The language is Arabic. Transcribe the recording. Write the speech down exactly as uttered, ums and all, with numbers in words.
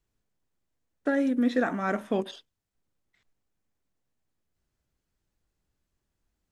طيب ماشي، لا معرفهاش.